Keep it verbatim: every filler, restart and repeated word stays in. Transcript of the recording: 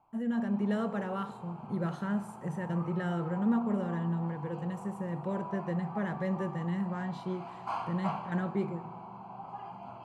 de un acantilado para abajo y bajás ese acantilado, pero no me acuerdo ahora el nombre, pero tenés ese deporte, tenés parapente, tenés bungee, tenés canopy. que-